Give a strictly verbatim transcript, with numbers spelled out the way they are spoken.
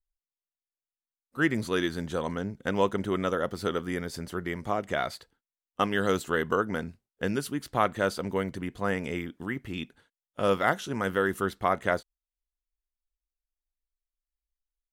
Greetings, ladies and gentlemen, and welcome to another episode of the Innocence Redeemed podcast. I'm your host, Ray Bergman, and this week's podcast I'm going to be playing a repeat of actually my very first podcast.